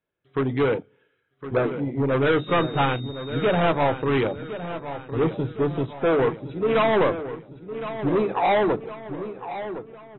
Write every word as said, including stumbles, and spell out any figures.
pretty good. But, you know, there's sometimes you got to have all three of them. This is this is four. You need all of them. You need all of them.